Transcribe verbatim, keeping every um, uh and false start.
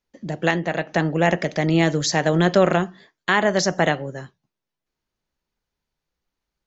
de planta rectangular que tenia adossada una torre, ara desapareguda.